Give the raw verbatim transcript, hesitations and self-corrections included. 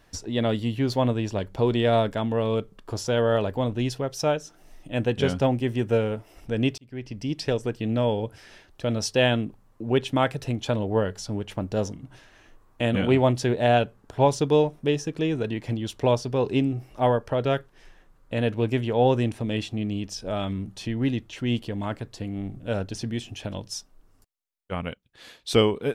you know, you use one of these like Podia, Gumroad, Coursera, like one of these websites, and they just yeah. don't give you the, the nitty-gritty details that you know to understand which marketing channel works and which one doesn't. And yeah. we want to add Plausible, basically, that you can use Plausible in our product, and it will give you all the information you need um, to really tweak your marketing uh, distribution channels. Got it. So uh,